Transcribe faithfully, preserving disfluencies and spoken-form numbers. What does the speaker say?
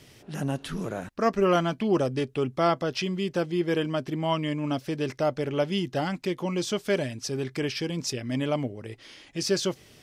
La natura. Proprio la natura, ha detto il Papa, ci invita a vivere il matrimonio in una fedeltà per la vita, anche con le sofferenze del crescere insieme nell'amore. E si è soff-